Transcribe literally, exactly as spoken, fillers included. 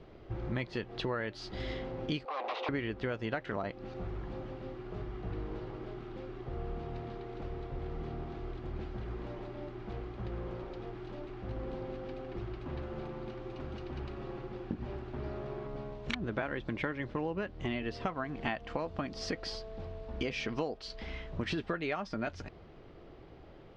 makes it to where it's equally distributed throughout the electrolyte. The battery's been charging for a little bit, and it is hovering at twelve point six-ish volts, which is pretty awesome. That's